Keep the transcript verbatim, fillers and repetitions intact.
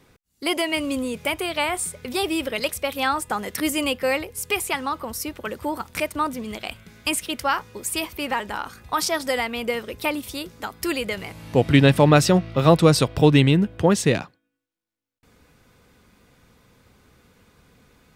Le domaine mini t'intéresse? Viens vivre l'expérience dans notre usine-école spécialement conçue pour le cours en traitement du minerai. Inscris-toi au C F P Val-d'Or. On cherche de la main-d'œuvre qualifiée dans tous les domaines. Pour plus d'informations, rends-toi sur prodesmines point c a.